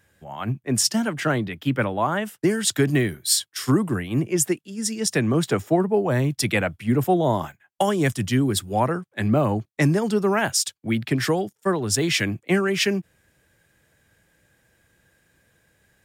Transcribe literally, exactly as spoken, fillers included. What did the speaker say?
on. Instead of trying to keep it alive, there's good news. TruGreen is the easiest and most affordable way to get a beautiful lawn. All you have to do is water and mow, and they'll do the rest. Weed control, fertilization, aeration.